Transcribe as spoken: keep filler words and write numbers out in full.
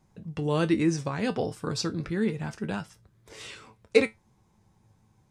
blood is viable for a certain period after death. It